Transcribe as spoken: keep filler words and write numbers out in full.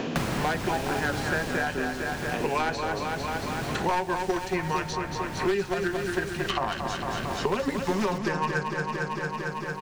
Michael, I have sent that for the last twelve or fourteen months, three hundred fifty times. So let me boil down